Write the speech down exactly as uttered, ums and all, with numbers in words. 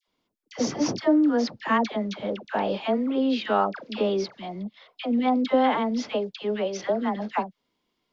The system was patented by Henry Jacques Gaisman, inventor and safety razor manufacturer.